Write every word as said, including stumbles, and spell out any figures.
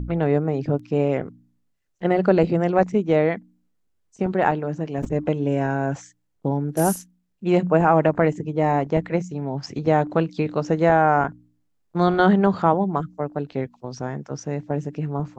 Mi novio me dijo que en el colegio, en el bachiller, siempre algo de esa clase de peleas tontas. Y después ahora parece que ya, ya crecimos y ya cualquier cosa ya no nos enojamos más por cualquier cosa. Entonces parece que es más